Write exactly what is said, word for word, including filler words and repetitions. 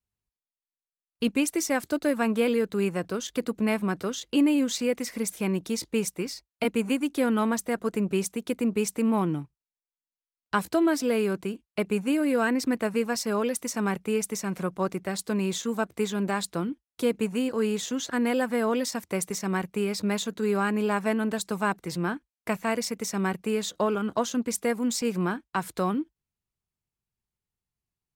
Η πίστη σε αυτό το Ευαγγέλιο του ύδατος και του πνεύματος είναι η ουσία της χριστιανικής πίστης, επειδή δικαιωνόμαστε από την πίστη και την πίστη μόνο. Αυτό μας λέει ότι, επειδή ο Ιωάννης μεταβίβασε όλες τις αμαρτίες της ανθρωπότητας στον Ιησού βαπτίζοντάς τον, και επειδή ο Ιησούς ανέλαβε όλες αυτές τις αμαρτίες μέσω του Ιωάννη λαβαίνοντας το βάπτισμα, καθάρισε τις αμαρτίες όλων όσων πιστεύουν σίγμα, αυτόν,